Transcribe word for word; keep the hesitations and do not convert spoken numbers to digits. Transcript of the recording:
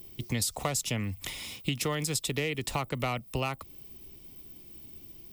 Weakness question. He joins us today to talk about black